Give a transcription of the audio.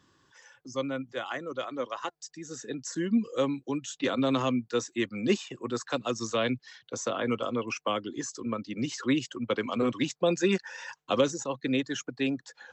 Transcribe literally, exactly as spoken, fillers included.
sondern der eine oder andere hat dieses Enzym ähm, und die anderen haben das eben nicht. Und es kann also sein, dass der ein oder andere Spargel isst und man die nicht riecht und bei dem anderen riecht man sie. Aber es ist auch genetisch bedingt.